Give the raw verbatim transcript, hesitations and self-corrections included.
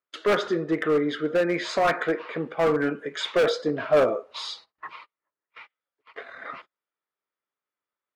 expressed in degrees with any cyclic component expressed in hertz.